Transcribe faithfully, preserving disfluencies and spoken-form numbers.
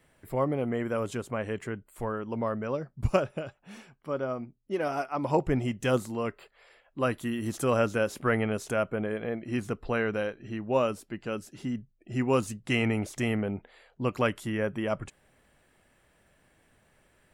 for him, and maybe that was just my hatred for Lamar Miller. But, uh, but um, you know, I, I'm hoping he does look like he, he still has that spring in his step, and and he's the player that he was, because he he was gaining steam and looked like he had the opportunity.